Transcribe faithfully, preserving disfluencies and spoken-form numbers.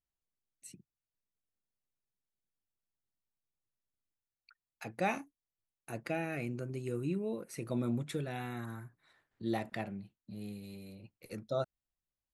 Sí. Acá, acá en donde yo vivo se come mucho la, la carne. Eh,